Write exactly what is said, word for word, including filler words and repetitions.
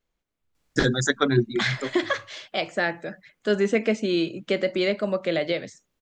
Se mece con el viento. Exacto. Entonces dice que si, que te pide como que la lleves.